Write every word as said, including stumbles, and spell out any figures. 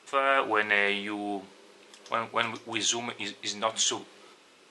when uh, you when when we zoom is, is not so